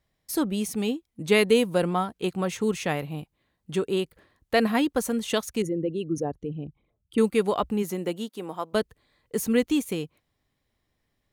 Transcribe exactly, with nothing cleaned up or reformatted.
سو بیس میں جے دیو ورما ایک مشہور شاعر ہیں جو ایک تنہائی پسند شخص کی زندگی گزارتے ہیں کیونکہ وہ اپنی زندگی کی محبت اسمرتی سے